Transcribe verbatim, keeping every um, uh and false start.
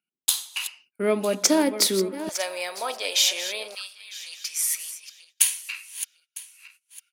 Robo tatu za mia moja ishirini ni tisini.